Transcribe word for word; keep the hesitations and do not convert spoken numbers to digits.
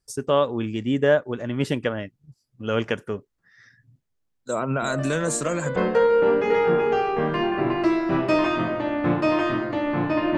المتوسطه والجديده والانيميشن كمان، اللي هو الكرتون. ده انا اللي انا الصراحه